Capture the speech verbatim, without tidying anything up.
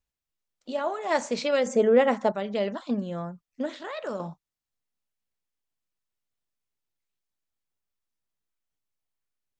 Y ahora se lleva el celular hasta para ir al baño. ¿No es raro?